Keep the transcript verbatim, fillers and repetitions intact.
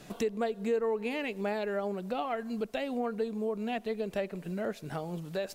They'd make good organic matter on a garden, but they want to do more than that. They're going to take them to nursing homes, but that's